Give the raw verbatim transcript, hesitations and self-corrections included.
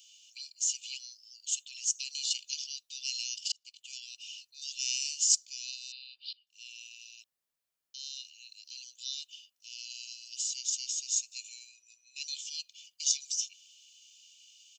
Oui, si bien, surtout l'Espagne, j'ai- j'adorais l'architecture mauresque, euh, c'est c'est- c'est- c'est des vues magnifiques. Et j'ai aussi